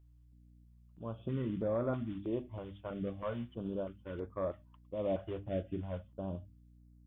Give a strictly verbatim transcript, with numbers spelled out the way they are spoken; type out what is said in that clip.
ماشین ایده‌آلم ویژهی پنج‌شنبه‌هایی که میرم سر کار و بقیه تعطیل هستن.